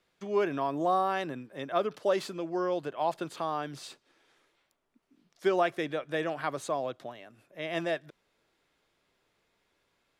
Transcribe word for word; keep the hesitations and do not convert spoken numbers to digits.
Wood and online and, and other places in the world that oftentimes feel like they don't, they don't have a solid plan, and that